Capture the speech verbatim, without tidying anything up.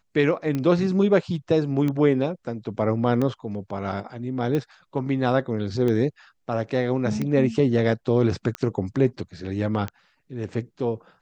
pero en dosis muy bajita es muy buena, tanto para humanos como para animales, combinada con el C B D, para que haga una sinergia y haga todo el espectro completo, que se le llama el efecto